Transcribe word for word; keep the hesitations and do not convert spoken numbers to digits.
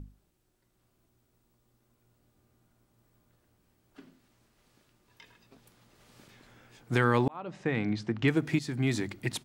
There are a lot of things that give a piece of music its